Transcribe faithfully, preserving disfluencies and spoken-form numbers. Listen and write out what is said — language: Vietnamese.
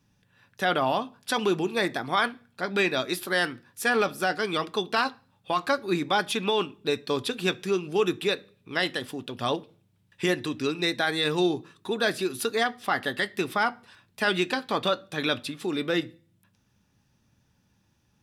Theo đó, trong mười bốn ngày tạm hoãn, các bên ở Israel sẽ lập ra các nhóm công tác hoặc các ủy ban chuyên môn để tổ chức hiệp thương vô điều kiện ngay tại phủ Tổng thống. Hiện Thủ tướng Netanyahu cũng đang chịu sức ép phải cải cách tư pháp theo như các thỏa thuận thành lập chính phủ liên minh.